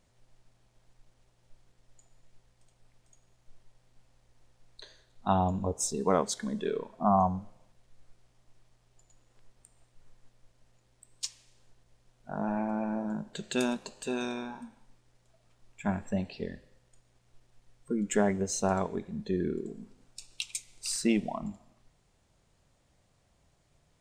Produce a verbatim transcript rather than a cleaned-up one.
Um, let's see, what else can we do? Um, uh, da, da, da, da. Trying to think here. If we drag this out, we can do C one.